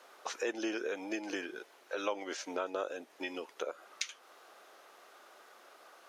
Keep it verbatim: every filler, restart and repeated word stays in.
of Enlil and Ninlil, along with Nanna and Ninurta.